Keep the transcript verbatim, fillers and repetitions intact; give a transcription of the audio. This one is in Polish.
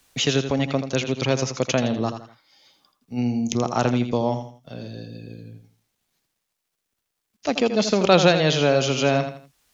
Myślę, że poniekąd też był trochę zaskoczeniem dla, dla armii, bo yy, takie odniosłem wrażenie, że, że, że